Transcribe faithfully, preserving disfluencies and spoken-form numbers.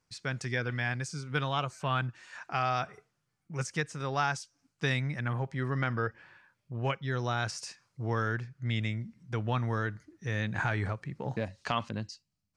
spent together, man. This has been a lot of fun. Uh, let's get to the last thing, and I hope you remember what your last word, meaning the one word, and how you help people. Yeah, confidence.